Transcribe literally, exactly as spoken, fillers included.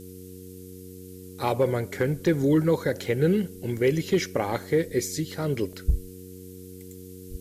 Aber man könnte wohl noch erkennen, um welche Sprache es sich handelt.